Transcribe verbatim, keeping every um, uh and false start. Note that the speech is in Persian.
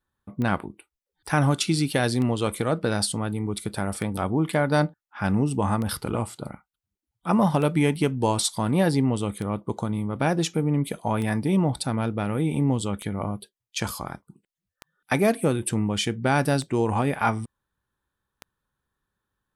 نبود. تنها چیزی که از این مذاکرات به دست اومد این بود که طرفین قبول کردن هنوز با هم اختلاف دارن. اما حالا بیاید یه بازخوانی از این مذاکرات بکنیم و بعدش ببینیم که آینده محتمل برای این مذاکرات چه خواهد بود. اگر یادتون باشه بعد از دورهای اول